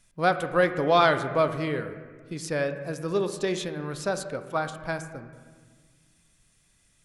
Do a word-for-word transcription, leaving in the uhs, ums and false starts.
"We'll have to break the wires above here," he said as the little station in Reseska flashed past them.